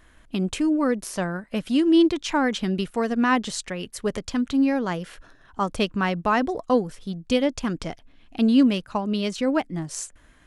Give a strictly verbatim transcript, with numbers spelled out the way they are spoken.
In two words, sir, if you mean to charge him before the magistrates with attempting your life, I'll take my Bible oath he did attempt it, and you may call me as your witness."